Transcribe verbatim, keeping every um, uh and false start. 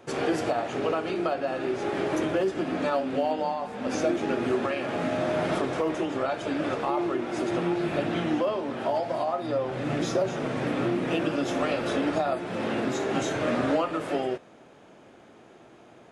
This cache. What I mean by that is you basically can now wall off a section of your RAM from Pro Tools or actually even an operating system, and you load all the audio in your session into this RAM. So you have this, this wonderful